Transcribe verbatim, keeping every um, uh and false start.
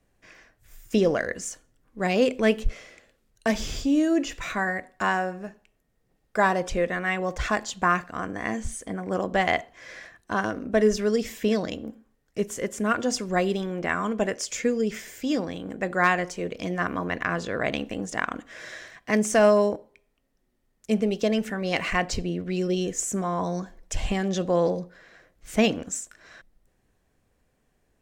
feelers, right? Like a huge part of gratitude, and I will touch back on this in a little bit, um, but is really feeling. It's it's not just writing down, but it's truly feeling the gratitude in that moment as you're writing things down. And so in the beginning for me, it had to be really small, tangible things.